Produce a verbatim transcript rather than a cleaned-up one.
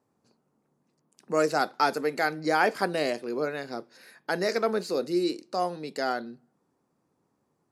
บริษัทอาจจะเป็นการย้ายแผนกหรือว่านะครับอันนี้ก็ต้องเป็นส่วนที่ต้องมีการ